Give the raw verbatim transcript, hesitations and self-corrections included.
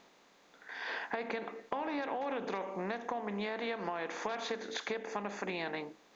Hy kin allegear oare drokten net kombinearje mei it foarsitterskip fan de feriening.